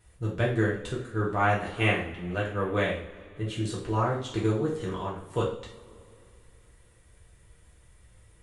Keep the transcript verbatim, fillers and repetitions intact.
The beggar took her by the hand and led her away. Then she was obliged to go with him on foot.